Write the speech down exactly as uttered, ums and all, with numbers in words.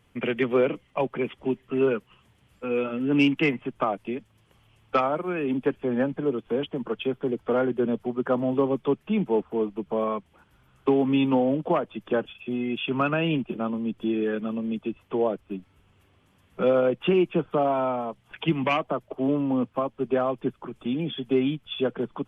într-adevăr, au crescut uh, în intensitate, dar interferențele rusești în procesul electoral din Republica Moldova tot timpul au fost după două mii nouă încoace, chiar și, și mai înainte în anumite, în anumite situații. Ceea ce s-a schimbat acum față de alte scrutinii și de aici a crescut